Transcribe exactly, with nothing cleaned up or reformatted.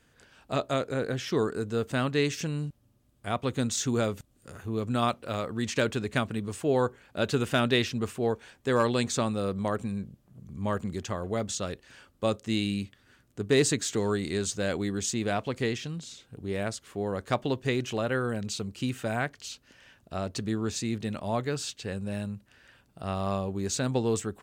Uh, uh, uh, sure. The foundation applicants who have who have not uh, reached out to the company before, uh, to the foundation before, there are links on the Martin Martin Guitar website. But the the basic story is that we receive applications. We ask for a couple of page letter and some key facts uh, to be received in August, and then uh, we assemble those requests